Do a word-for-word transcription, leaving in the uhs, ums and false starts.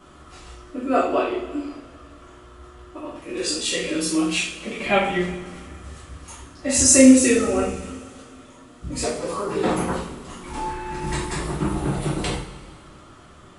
Look at that light. Oh, it isn't shaking as much. Good to have you. It's the same as the other one, except for Kirby.